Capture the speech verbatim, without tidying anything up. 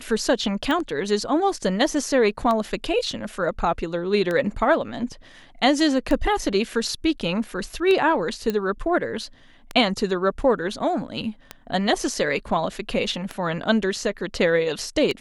for such encounters is almost a necessary qualification for a popular leader in Parliament, as is a capacity for speaking for three hours to the reporters, and to the reporters only, a necessary qualification for an Under-Secretary of State